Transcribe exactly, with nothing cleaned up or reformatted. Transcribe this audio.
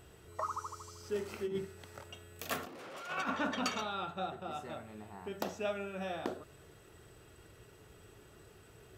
sixty. fifty-seven and a half. fifty-seven and a half.